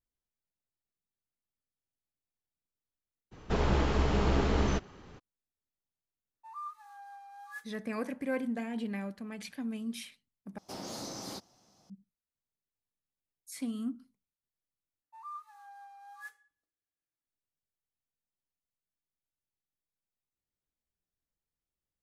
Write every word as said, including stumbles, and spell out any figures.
Já tem outra prioridade, né? Automaticamente. Sim.